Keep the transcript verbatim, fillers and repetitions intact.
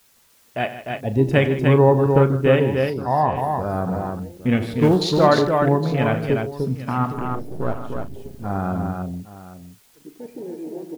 I, I, I did take a little over thirty days off. Um, you know, school started for me, and I took some time to refresh. Um,